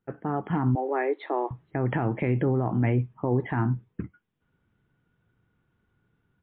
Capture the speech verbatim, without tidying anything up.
爆棚冇位坐，由頭企到落尾，好慘